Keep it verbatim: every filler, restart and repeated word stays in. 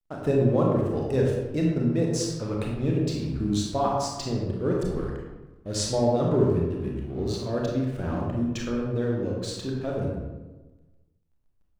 Then wonderful if, in the midst of a community whose thoughts tend earthward, a small number of individuals are to be found who turn their looks to heaven.